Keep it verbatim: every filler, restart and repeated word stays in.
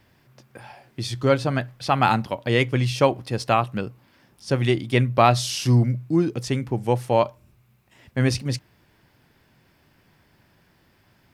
hvis jeg skulle gøre det sammen med, sammen med andre, og jeg ikke var lige sjov til at starte med, så ville jeg igen bare zoome ud og tænke på, hvorfor... Men man skal... Man skal